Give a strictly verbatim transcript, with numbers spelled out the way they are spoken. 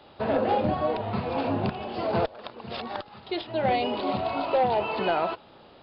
Kiss the rain. Go ahead. No.